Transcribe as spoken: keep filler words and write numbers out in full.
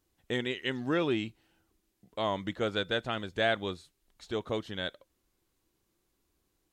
And, it, and really, um, because at that time his dad was still coaching at